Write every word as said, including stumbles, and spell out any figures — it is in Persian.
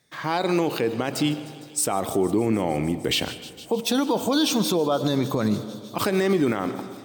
هر نوع خدمتی سرخورده و ناامید بشن. خب چرا با خودشون صحبت نمی کنی؟ آخه نمیدونم،